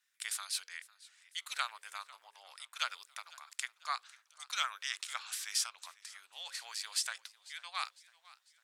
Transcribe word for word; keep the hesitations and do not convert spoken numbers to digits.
計算書でいくらの値段のものをいくらで売ったのか、結果いくらの利益が発生したのかっていうのを表示をしたいというのが